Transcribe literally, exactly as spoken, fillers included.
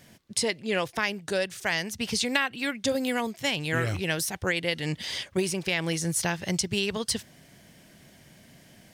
to, you know, find good friends because you're not, you're doing your own thing. You're, yeah. you know, separated and raising families and stuff. And to be able to